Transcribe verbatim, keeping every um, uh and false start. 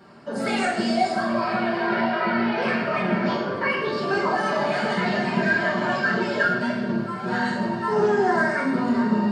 There he is.